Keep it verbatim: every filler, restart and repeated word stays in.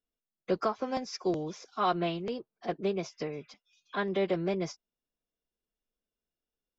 The government schools are mainly administered under the Ministry of Education.